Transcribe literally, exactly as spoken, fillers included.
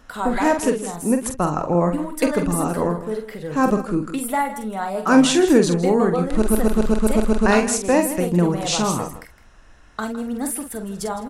Perhaps it's Mitzvah or Ichabod or Habakkuk. I'm sure there's a word you put, put, put, put, put, put, put. I expect they know the shop. Annemi nasıl tanıyacağımı